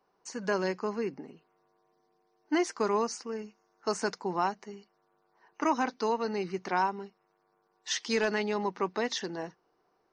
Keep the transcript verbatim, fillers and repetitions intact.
далековидний. Низькорослий, осадкуватий, прогартований вітрами, шкіра на ньому пропечена